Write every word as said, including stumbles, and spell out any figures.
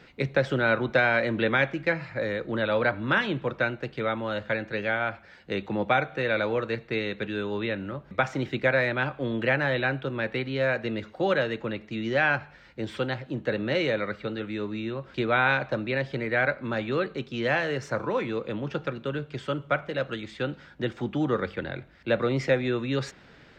Esta es una ruta emblemática, eh, una de las obras más importantes que vamos a dejar entregadas eh, como parte de la labor de este periodo de gobierno. Va a significar además un gran adelanto en materia de mejora de conectividad en zonas intermedias de la región del Biobío, que va también a generar mayor equidad de desarrollo en muchos territorios que son parte de la proyección del futuro regional. La provincia de Biobío